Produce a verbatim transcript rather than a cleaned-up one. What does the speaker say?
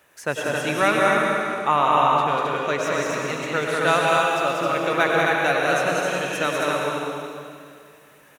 Session zero, uh, to replace some intro stuff, so it's going to go back and back that lesson. It sounds a little